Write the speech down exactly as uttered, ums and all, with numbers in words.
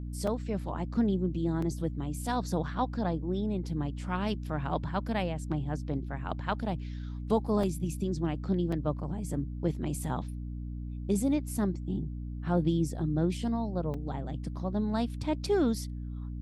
so fearful. I couldn't even be honest with myself. So how could I lean into my tribe for help? How could I ask my husband for help? How could I vocalize these things when I couldn't even vocalize them with myself? Isn't it something how these emotional little, I like to call them life tattoos,